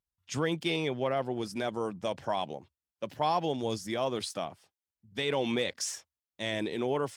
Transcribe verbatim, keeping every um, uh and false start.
drinking and whatever was never the problem. The problem was the other stuff. They don't mix. And in order